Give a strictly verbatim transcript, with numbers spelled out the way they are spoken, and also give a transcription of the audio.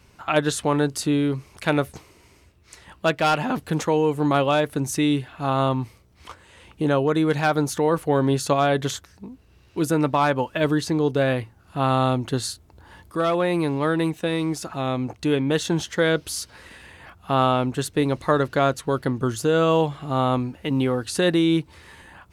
I just wanted to kind of let God have control over my life and see, um, you know, what he would have in store for me. So I just was in the Bible every single day, um, just growing and learning things, um, doing missions trips, um, just being a part of God's work in Brazil, um, in New York City,